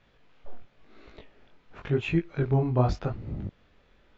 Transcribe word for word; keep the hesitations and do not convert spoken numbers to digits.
включи альбом баста